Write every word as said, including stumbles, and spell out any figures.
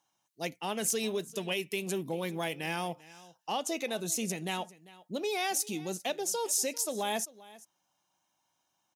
Like, honestly, with the way things are going right now, I'll take another season. Now, let me ask you, was episode six the last...